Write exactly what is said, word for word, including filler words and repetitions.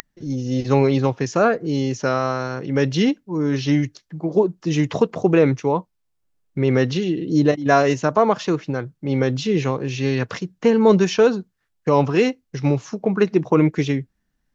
Ils, ils ont, ils ont fait ça et ça, il m'a dit, euh, j'ai eu gros, j'ai eu trop de problèmes, tu vois. Mais il m'a dit, il a, il a, et ça n'a pas marché au final. Mais il m'a dit, genre, j'ai appris tellement de choses qu'en vrai, je m'en fous complètement des problèmes que j'ai eus.